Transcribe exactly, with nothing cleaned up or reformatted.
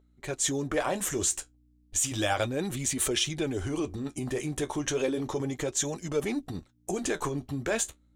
Kommunikation beeinflusst. Sie lernen, wie sie verschiedene Hürden in der interkulturellen Kommunikation überwinden und der Kunden best